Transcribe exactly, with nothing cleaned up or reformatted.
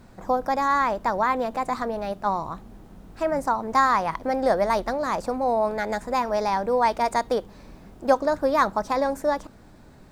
โทษก็ได้แต่ว่าเนี้ยแกจะทำยังไงต่อให้มันซ้อมได้อะมันเหลือเวลาอีกตั้งหลายชั่วโมงนั้นนักแสดงไว้แล้วด้วยแกจะติดยกเลิกทุกอย่างเพราะแค่เรื่องเสื้อ